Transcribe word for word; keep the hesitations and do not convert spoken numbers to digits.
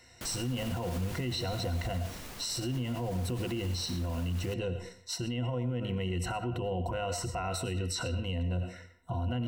十年后，你们可以想想看，十年后我们做个练习哦。你觉得十年后，因为你们也差不多快要十八岁就成年了哦，那你